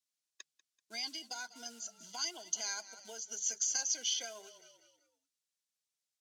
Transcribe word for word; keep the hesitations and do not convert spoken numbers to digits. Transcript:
Randy Bachman's Vinyl Tap was the successor show.